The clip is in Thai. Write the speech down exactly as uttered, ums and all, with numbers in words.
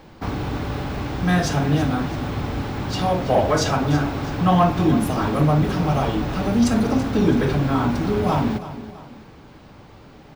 แม่ฉันเนี่ยนะชอบบอกว่าฉันเนี่ยนอนตื่นสายวันๆไม่ทำอะไรทั้งที่ฉันก็ต้องตื่นไปทำงานทุกวัน